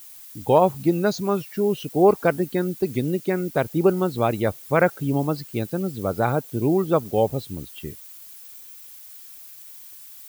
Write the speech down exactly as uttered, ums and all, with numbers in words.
گولف گِنٛدنس منٛز چھُ سکور کرنہٕ کٮ۪ن تہٕ گِنٛدنہٕ کٮ۪ن ترتیٖبن منٛز واریاہ فرق، یِمو منٛز کینٛژن ہٕنٛز وضاحت رولز آف گولفَس منٛز چھِ۔